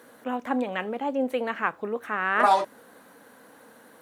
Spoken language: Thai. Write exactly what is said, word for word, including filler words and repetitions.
เราทำอย่างนั้นไม่ได้จริงๆนะคะคุณลูกค้าเรา